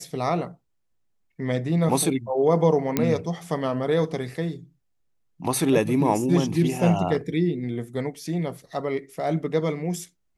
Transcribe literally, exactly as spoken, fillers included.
في العالم. مدينة ف- مصر. بوابة رومانية، مم. تحفة معمارية وتاريخية. مصر القديمة برضه سيش عموما دير سانت فيها. كاترين اللي في جنوب سيناء، في قبل في قلب جبل موسى.